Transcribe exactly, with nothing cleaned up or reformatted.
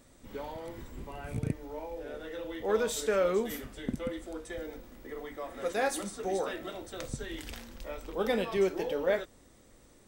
Finally roll. Yeah, they get a week or the stove. thirty-four ten. They get a week off next but that's boring. We're going to do it the direct.